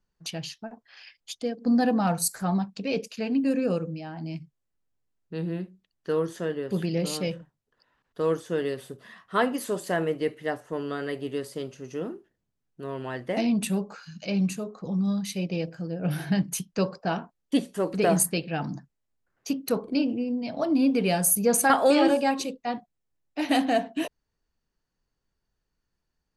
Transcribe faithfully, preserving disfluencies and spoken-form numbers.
yaş var. İşte bunlara maruz kalmak gibi etkilerini görüyorum yani. Hı hı. Doğru Bu söylüyorsun. bile Doğru. şey. Doğru söylüyorsun. Hangi sosyal medya platformlarına giriyor senin çocuğun normalde? En çok en çok onu şeyde yakalıyorum. TikTok'ta, bir de TikTok'ta. Instagram'da. TikTok ne, ne- ne- o nedir ya? Ha Yasak bir onu ara gerçekten.